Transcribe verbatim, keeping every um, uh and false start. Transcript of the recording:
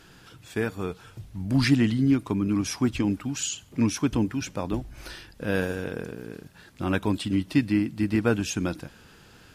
faire euh, bouger les lignes comme nous le souhaitions tous, nous le souhaitons tous, pardon, euh, dans la continuité des, des débats de ce matin.